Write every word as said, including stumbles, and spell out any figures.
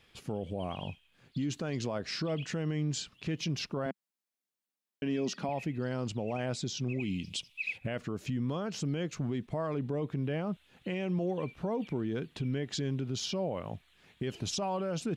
for a while. Use things like shrub trimmings, kitchen scraps, perennials, coffee grounds, molasses, and weeds. After a few months, the mix will be partly broken down and more appropriate to mix into the soil. If the sawdust that